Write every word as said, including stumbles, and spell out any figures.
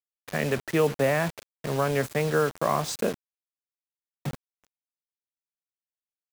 kind of peel back and run your finger across it.